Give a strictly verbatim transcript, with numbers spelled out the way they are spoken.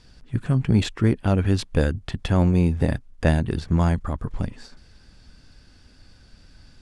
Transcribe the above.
You come to me straight out of his bed to tell me that that is my proper place.